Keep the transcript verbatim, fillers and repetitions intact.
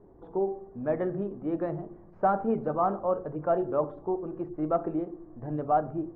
को मेडल भी दिए गए हैं। साथ ही जवान और अधिकारी डॉग्स को उनकी सेवा के लिए धन्यवाद भी